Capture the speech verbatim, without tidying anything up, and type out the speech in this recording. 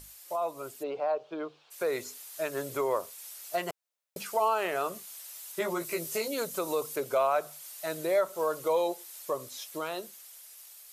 problems they had to face and endure. And in triumph, he would continue to look to God and therefore go from strength